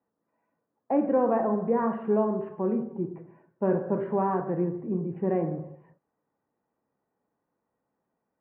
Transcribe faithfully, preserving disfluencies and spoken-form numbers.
Ei drova aunc bia slonsch politic per perschuader ils indifferents.